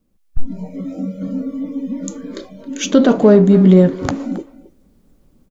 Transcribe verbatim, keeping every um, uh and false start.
Что такое Библия?